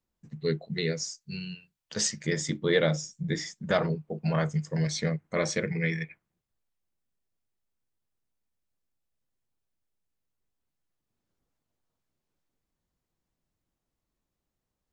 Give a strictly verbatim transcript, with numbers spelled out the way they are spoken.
tipo de comidas. Mm, así que si pudieras des- darme un poco más de información para hacerme una idea.